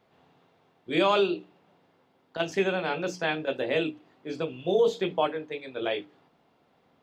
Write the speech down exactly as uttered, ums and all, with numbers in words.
We all consider and understand that the health is the most important thing in the life.